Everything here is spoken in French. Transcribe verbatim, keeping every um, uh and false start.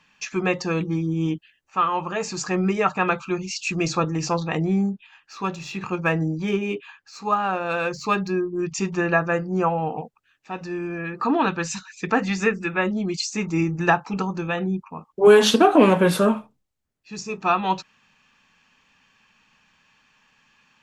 Tu peux mettre euh, les... Enfin, en vrai, ce serait meilleur qu'un McFlurry si tu mets soit de l'essence vanille, soit du sucre vanillé, soit, euh, soit de, tu sais, de la vanille en... Enfin, de... Comment on appelle ça? C'est pas du zeste de vanille, mais tu sais, des, de la poudre de vanille, quoi. Ouais, je sais pas comment on appelle ça. Je sais pas, mais en